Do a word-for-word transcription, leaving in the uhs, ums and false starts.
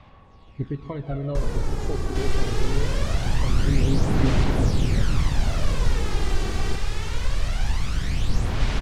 Le pétrole est un mélange de phosphore poudreux carbonné,